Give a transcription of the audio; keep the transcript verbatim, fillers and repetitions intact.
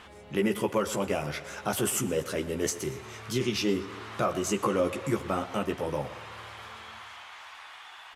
Les métropoles s'engagent à se soumettre à une M S T, dirigée par des écologues urbains indépendants.